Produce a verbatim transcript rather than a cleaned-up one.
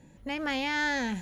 ได้ไหมอ่ะ